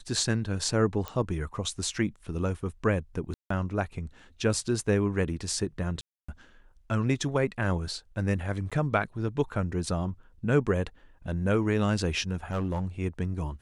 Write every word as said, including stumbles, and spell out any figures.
to send her cerebral hubby across the street for the loaf of bread that was found lacking just as they were ready to sit down to dinner, only to wait hours and then have him come back with a book under his arm, no bread, and no realization of how long he had been gone.